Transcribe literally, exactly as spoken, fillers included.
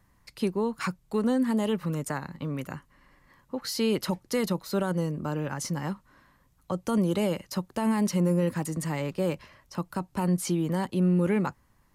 시키고 가꾸는 한 해를 보내자입니다. 혹시 적재적소라는 말을 아시나요? 어떤 일에 적당한 재능을 가진 자에게 적합한 지위나 임무를 맡